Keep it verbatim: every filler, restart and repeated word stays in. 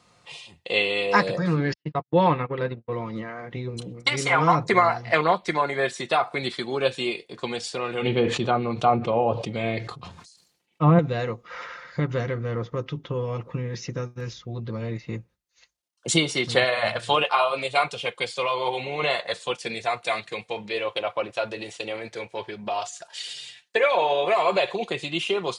Ah, che E poi è un'università buona quella di Bologna, ri- sì, sì, è un'ottima rinomata. è un'ottima università, quindi figurati come sono le università non tanto ottime, ecco. No, è vero, è vero, è vero, soprattutto alcune università del sud, magari sì. Sì, sì, c'è, Eh, for- ah, ogni tanto c'è questo luogo comune e forse ogni tanto è anche un po' vero che la qualità dell'insegnamento è un po' più bassa. Però, no, vabbè, comunque ti dicevo,